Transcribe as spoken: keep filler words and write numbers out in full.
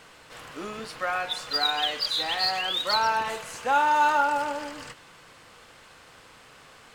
Whose broad stripes and bright stars